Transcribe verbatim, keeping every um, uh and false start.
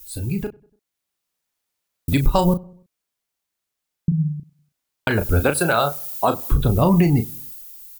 సంగీత దిభావం వాళ్ళ ప్రదర్శన అద్భుతంగా ఉండింది.